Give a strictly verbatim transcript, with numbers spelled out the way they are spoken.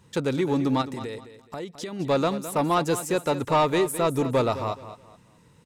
ದಲ್ಲಿ ಒಂದು ಮಾತಿದೆ, ಐಕ್ಯಂ ಬಲಂ ಸಮಾಜಸ್ಯ ತದ್ಭಾವೇ ಸ ದುರ್ಬಲಃ.